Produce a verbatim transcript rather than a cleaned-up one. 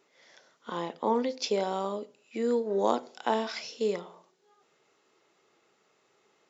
I only tell you what I hear.